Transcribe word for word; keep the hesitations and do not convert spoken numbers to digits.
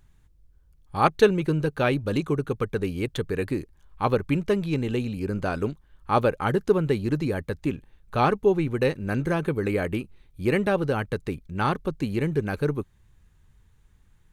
ஆற்றல் மிகுந்த காய் பலி கொடுக்கப்பட்டதை ஏற்ற பிறகு அவர் பின்தங்கிய நிலையில் இருந்தாலும், அவர் அடுத்து வந்த இறுதி ஆட்டத்தில் கார்போவை விட நன்றாக விளையாடி இரண்டாவது ஆட்டத்தை நாற்பத்து இரண்டு நகர்வு.